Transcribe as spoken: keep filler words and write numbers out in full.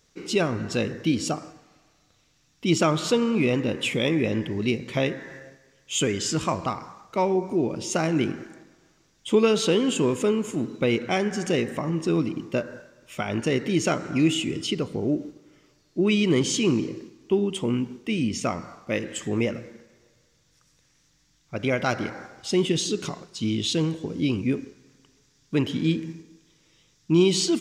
降在地上，地上生源的泉源都裂开，水势浩大，高过山岭。除了神所吩咐被安置在方舟里的，凡在地上有血气的活物，无一能幸免，都从地上被除灭了。好，第二大点，神学思考及生活应用。问题一：你是